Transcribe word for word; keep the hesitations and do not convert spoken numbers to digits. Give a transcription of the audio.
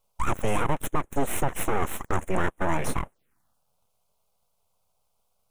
of the unexpected success of the operation.